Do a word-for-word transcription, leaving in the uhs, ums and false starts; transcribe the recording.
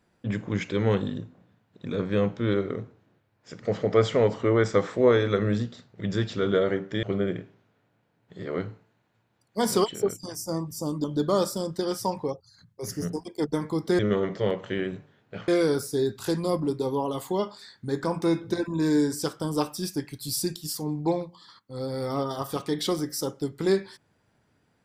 Du coup, justement, il, il avait un peu euh, cette confrontation entre ouais, sa foi et la musique, où il disait qu'il allait arrêter, il prenait et ouais. Ouais, c'est vrai Donc, que ça, euh, c'est c'est un, c'est un débat assez intéressant, quoi. Parce que c'est mhm. vrai que d'un côté, mais en même temps, après, il- euh, c'est très noble d'avoir la foi, mais quand t'aimes les, certains artistes et que tu sais qu'ils sont bons euh, à, à faire quelque chose et que ça te plaît,